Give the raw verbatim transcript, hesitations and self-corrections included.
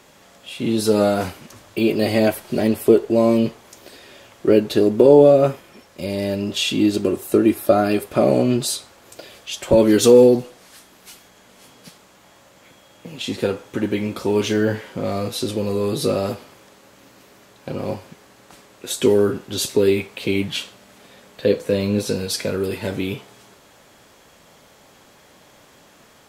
She's uh, eight and a half, nine foot long red-tailed boa, and she's about thirty-five pounds. She's twelve years old. And she's got a pretty big enclosure. Uh, this is one of those, uh, I don't know, store display cage type things, and it's got a really heavy